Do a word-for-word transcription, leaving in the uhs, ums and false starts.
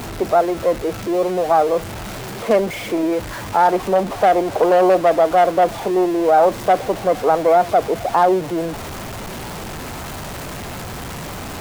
მუნიციპალიტეტის იორმუღალოს თემში არის მომხდარი მკვლელობა და გარდაცვლილია ოცდათხუთმეტ წლამდე ასაკის აიდინს